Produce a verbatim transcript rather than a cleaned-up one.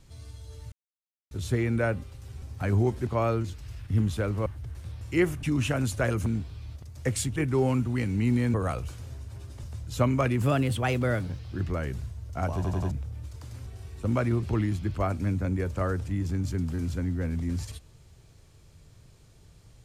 saying that I hope he calls himself if Tushan style execute don't win, meaning Ralph. Somebody Vernice Weiberg replied. Wow. Somebody who police department and the authorities in Saint Vincent and Grenadines